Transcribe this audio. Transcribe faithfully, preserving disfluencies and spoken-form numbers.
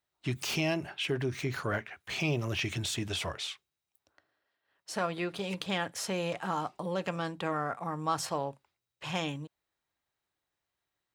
You can't surgically correct pain unless you can see the source. So you, can, you can't see uh, ligament or, or muscle pain.